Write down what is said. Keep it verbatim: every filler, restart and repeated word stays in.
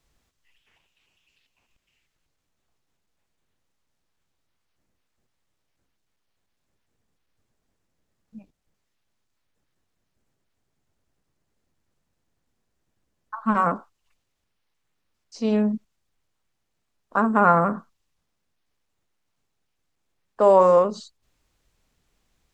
Ajá, sí, ajá, todos.